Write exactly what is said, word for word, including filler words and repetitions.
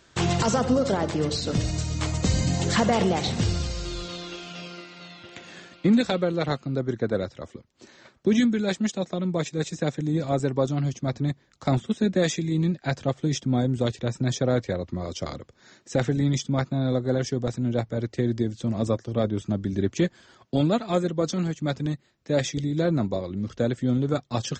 Azadlıq Radiosu. Xəbərlər. İndi xəbərlər haqqında bir qədər ətraflı. Bugün Birləşmiş Ştatların Bakıdakı səfirliyi Azərbaycan hökumətini konstitusiya dəyişikliyinin ətraflı ictimai müzakirəsinə şərait yaratmağa çağırıb. Səfirliyin ictimaiyyətlə əlaqələr şöbəsinin rəhbəri Terry Davidson Azadlıq Radiosuna bildirib ki, onlar Azərbaycan hökumətini dəyişikliklərlə bağlı müxtəlif yönlü və açıq